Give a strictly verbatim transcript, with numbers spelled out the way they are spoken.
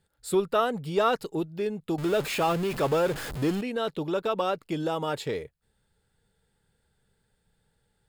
સુલતાન ગિયાથ ઉદ દીન તુગલક શાહની કબર દિલ્હીના તુગલકાબાદ કિલ્લામાં છે.